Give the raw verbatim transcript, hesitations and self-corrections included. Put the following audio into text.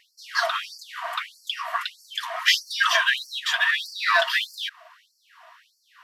Today, today, today.